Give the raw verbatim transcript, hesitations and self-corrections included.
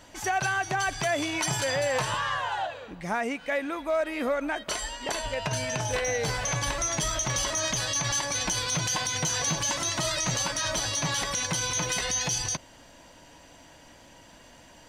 राजा के हीर से घाही कैलू गोरी हो नचिया के तीर से